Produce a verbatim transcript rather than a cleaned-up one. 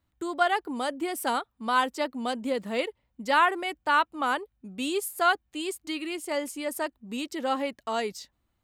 अक्टूबरक मध्यसँ मार्चक मध्य धरि जाड़मे तापमान बीस सँ तीस डिग्री सेल्सियसक बीच रहैत अछि।